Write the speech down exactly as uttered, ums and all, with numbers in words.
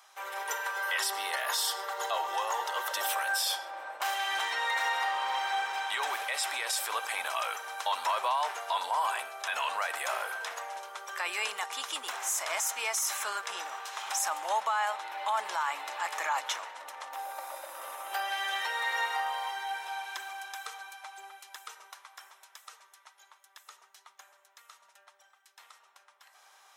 S B S, a world of difference. You're with S B S Filipino, on mobile, online and on radio. Kayo'y nakikinig sa S B S Filipino, sa mobile, online at radyo.